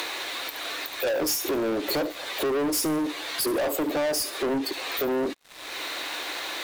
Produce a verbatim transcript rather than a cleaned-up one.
Er ist in den Cape-Provinzen Südafrikas und in